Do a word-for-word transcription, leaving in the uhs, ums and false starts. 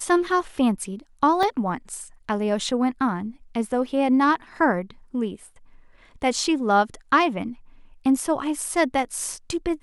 somehow fancied, all at once, Alyosha went on, as though he had not heard least, that she loved Ivan, and so I said that stupid